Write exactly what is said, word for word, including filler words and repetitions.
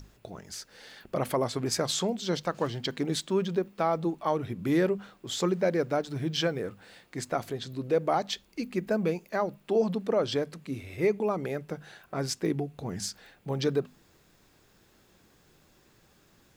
Para falar sobre esse assunto, já está com a gente aqui no estúdio o deputado Áureo Ribeiro, do Solidariedade do Rio de Janeiro, que está à frente do debate e que também é autor do projeto que regulamenta as stablecoins. Bom dia, deputado.